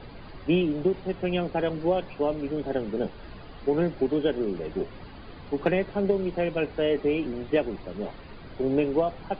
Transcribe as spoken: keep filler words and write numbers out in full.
미 인도태평양 사령부와 주한미군 사령부는 오늘 보도자료를 내고 북한의 탄도미사일 발사에 대해 인지하고 있다며 동맹과